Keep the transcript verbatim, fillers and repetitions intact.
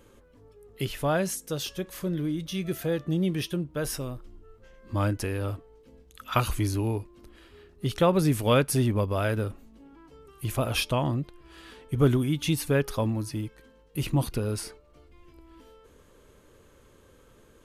Ich weiß, das Stück von Luigi gefällt Nini bestimmt besser, meinte er. Ach, wieso? Ich glaube, sie freut sich über beide. Ich war erstaunt über Luigis Weltraummusik. Ich mochte es.